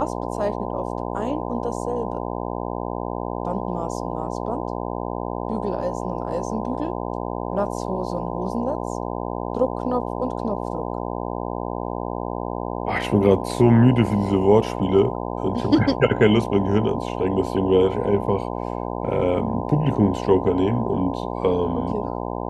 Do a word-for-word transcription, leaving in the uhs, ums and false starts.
Das bezeichnet oft ein und dasselbe. Bandmaß und Maßband, Bügeleisen und Eisenbügel, Latzhose und Hosenlatz, Druckknopf und Knopfdruck. Ach, ich bin gerade so müde für diese Wortspiele. Und ich habe gar keine Lust, mein Gehirn anzustrengen. Deswegen werde ich einfach ähm, Publikumsjoker nehmen und ähm, Okay.